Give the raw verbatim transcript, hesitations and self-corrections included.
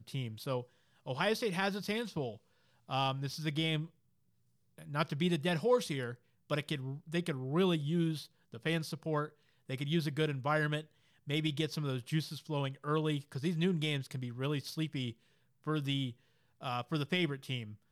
team. So Ohio State has its hands full. Um, this is a game, not to beat a dead horse here, but it could they could really use the fan support. They could use a good environment, maybe get some of those juices flowing early, because these noon games can be really sleepy for the uh, for the favorite team.